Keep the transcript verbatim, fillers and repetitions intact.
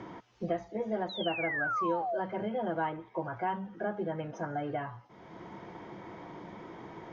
Després de la seva graduació, la carrera de ball, com a cant, ràpidament s'enlairà.